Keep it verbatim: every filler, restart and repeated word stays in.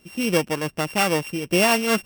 sido por los pasados siete años